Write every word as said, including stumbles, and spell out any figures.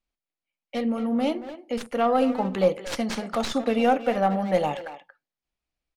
El monument es troba incomplet, sense el cos superior per damunt de l'arc.